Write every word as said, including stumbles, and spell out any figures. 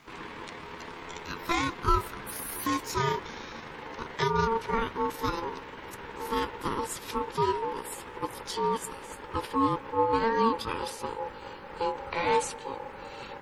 That is such a, an important thing, that there is forgiveness with Jesus. If we really trust Him and ask Him